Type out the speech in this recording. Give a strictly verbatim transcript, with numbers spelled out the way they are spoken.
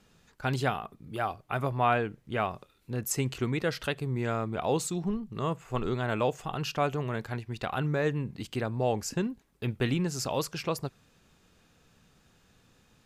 kann ich ja, ja einfach mal ja, eine zehn Kilometer Strecke mir, mir aussuchen, ne, von irgendeiner Laufveranstaltung und dann kann ich mich da anmelden. Ich gehe da morgens hin. In Berlin ist es ausgeschlossen.